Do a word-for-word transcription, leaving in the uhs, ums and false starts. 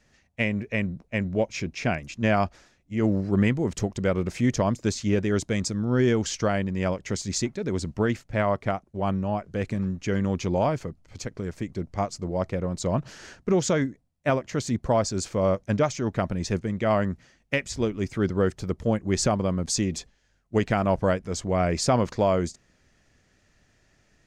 and and and what should change. Now, you'll remember, we've talked about it a few times this year, there has been some real strain in the electricity sector. There was a brief power cut one night back in June or July for particularly affected parts of the Waikato and so on. But also electricity prices for industrial companies have been going absolutely through the roof, to the point where some of them have said, we can't operate this way. Some have closed.